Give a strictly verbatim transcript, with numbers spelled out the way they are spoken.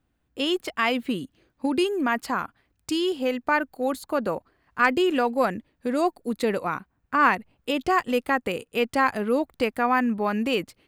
H ᱟᱭ ᱵᱷᱤ ᱦᱩᱰᱤᱧ ᱢᱟᱪᱷᱟ T helper ᱠᱳᱥ ᱠᱚᱫᱚ ᱟᱹᱰᱤ ᱞᱚᱜᱚᱱ ᱨᱳᱜᱽ ᱩᱪᱟᱹᱲᱚᱜᱼᱟ ᱟᱨ ᱮᱴᱟᱜ ᱞᱮᱠᱟᱛᱮ ᱮᱴᱟᱜ ᱨᱳᱜᱽ ᱴᱮᱠᱟᱣᱟᱱ ᱵᱚᱱᱫᱮᱡ